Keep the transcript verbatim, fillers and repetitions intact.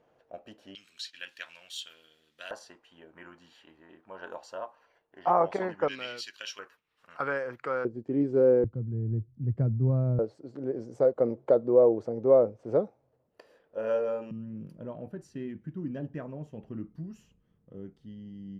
en picking, donc c'est l'alternance euh, basse et puis euh, mélodie. Et, et moi j'adore ça. Et ah ok, comme euh... c'est très chouette. Avec, quand ils utilisent euh, comme les, les, les quatre doigts, les, ça, comme quatre doigts ou cinq doigts, c'est ça? euh, Alors en fait c'est plutôt une alternance entre le pouce euh, qui,